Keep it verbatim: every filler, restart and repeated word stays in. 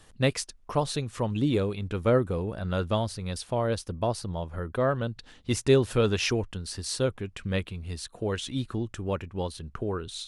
Next, crossing from Leo into Virgo and advancing as far as the bosom of her garment, he still further shortens his circuit, making his course equal to what it was in Taurus.